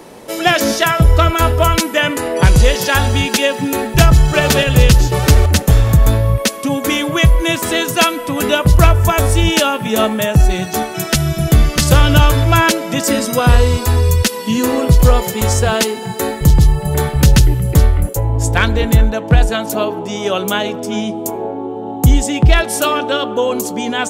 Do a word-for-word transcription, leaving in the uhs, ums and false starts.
Flesh shall come upon them, and they shall be given the privilege to be witnesses unto the prophecy of your message. Son of man, this is why you'll prophesy. Standing in the presence of the Almighty, Ezekiel saw the bones being assembled.